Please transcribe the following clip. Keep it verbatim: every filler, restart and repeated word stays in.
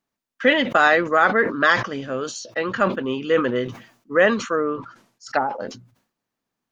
Printed by Robert MacLehose and Company, Limited, Renfrew, Scotland.